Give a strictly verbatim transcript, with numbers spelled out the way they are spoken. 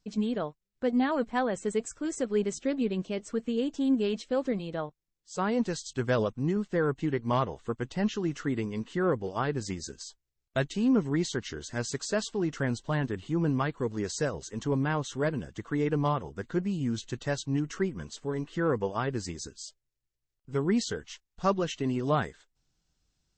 gauge needle. But now Apellis is exclusively distributing kits with the eighteen gauge filter needle. Scientists develop new therapeutic model for potentially treating incurable eye diseases. A team of researchers has successfully transplanted human microglia cells into a mouse retina to create a model that could be used to test new treatments for incurable eye diseases. The research, published in eLife,